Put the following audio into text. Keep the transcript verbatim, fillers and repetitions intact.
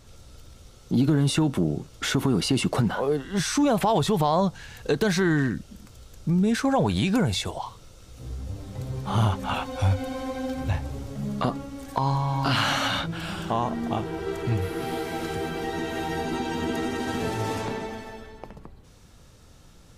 一个人修补是否有些许困难？呃，书院罚我修房，呃，但是没说让我一个人修啊。啊，来，啊啊啊啊，嗯。